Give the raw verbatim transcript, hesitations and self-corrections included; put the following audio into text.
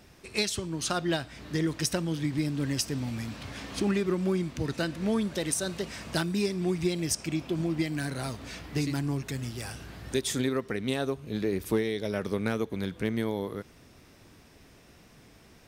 Eso nos habla de lo que estamos viviendo en este momento. Es un libro muy importante, muy interesante, también muy bien escrito, muy bien narrado, de Imanol Canillada. De hecho es un libro premiado, él fue galardonado con el premio